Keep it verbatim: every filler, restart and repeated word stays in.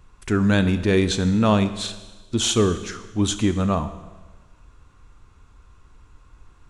After many days and nights, the search was given up.